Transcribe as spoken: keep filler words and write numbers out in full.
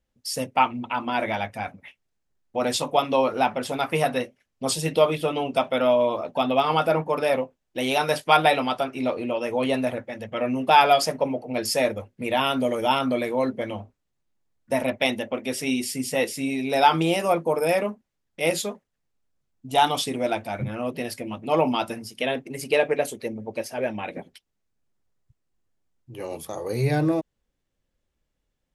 sepa amarga la carne. Por eso cuando la persona, fíjate, no sé si tú has visto nunca, pero cuando van a matar un cordero, le llegan de espalda y lo matan y lo, y lo degollan de repente, pero nunca lo hacen como con el cerdo, mirándolo y dándole golpe, no, de repente, porque si, si, se, si le da miedo al cordero, eso ya no sirve la carne, no lo tienes que matar, no lo mates, ni siquiera, ni siquiera pierdas su tiempo porque sabe amarga. Yo no sabía, ¿no?